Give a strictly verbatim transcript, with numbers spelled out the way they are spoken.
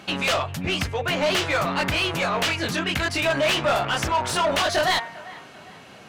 Peaceful behavior, I gave you a reason to be good to your neighbor. I smoke so much of that